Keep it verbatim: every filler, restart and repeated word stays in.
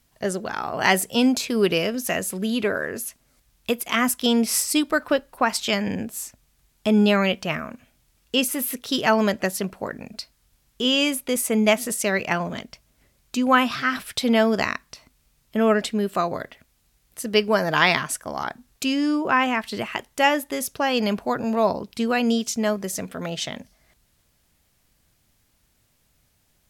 as well. As intuitives, as leaders, it's asking super quick questions and narrowing it down. Is this the key element that's important? Is this a necessary element? Do I have to know that in order to move forward? It's a big one that I ask a lot. Do I have to, does this play an important role? Do I need to know this information?